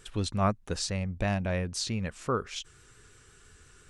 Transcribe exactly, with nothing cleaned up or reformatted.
This was not the same band I had seen at first.